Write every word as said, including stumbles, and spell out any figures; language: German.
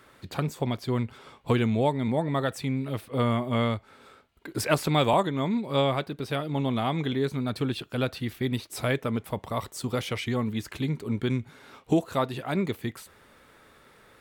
die Tanzformation heute Morgen im Morgenmagazin äh, äh, das erste Mal wahrgenommen, äh, hatte bisher immer nur Namen gelesen und natürlich relativ wenig Zeit damit verbracht zu recherchieren, wie es klingt und bin hochgradig angefixt.